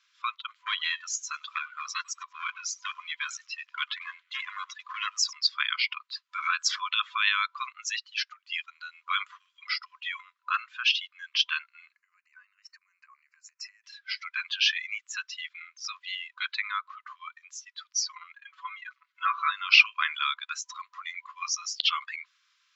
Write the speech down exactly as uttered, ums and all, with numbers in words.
fand im Foyer des zentralen Hörsatzgebäudes der Universität Göttingen die Immatrikulationsfeier statt. Bereits vor der Feier konnten sich die Studierenden beim Forumstudium an verschiedenen Ständen über die Einrichtungen der Universität, studentische Initiativen sowie Göttinger Kulturinstitutionen informieren. Nach einer Showeinlage des Trampolinkurses Jumping